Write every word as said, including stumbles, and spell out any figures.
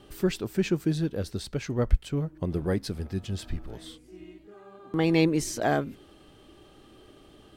First official visit as the Special Rapporteur on the Rights of Indigenous Peoples. My name is uh,